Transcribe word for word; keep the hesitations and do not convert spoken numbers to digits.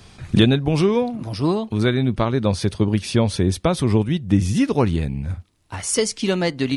Lionel, bonjour. Bonjour. Vous allez nous parler dans cette rubrique Science et Espace aujourd'hui des hydroliennes. À seize kilomètres de